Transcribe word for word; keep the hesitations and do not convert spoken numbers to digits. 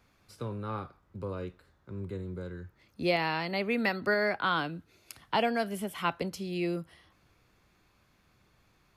Still not, but like I'm getting better. Yeah, and I remember, um, I don't know if this has happened to you.